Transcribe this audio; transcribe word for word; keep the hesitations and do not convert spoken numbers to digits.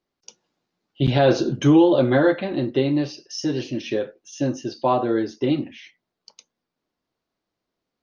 He has dual American and Danish citizenship since his father is Danish.